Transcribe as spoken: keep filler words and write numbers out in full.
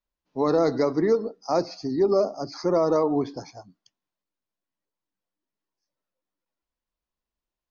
Уара, Гаврил, ацқьа ила ацхыраара усҭахьан.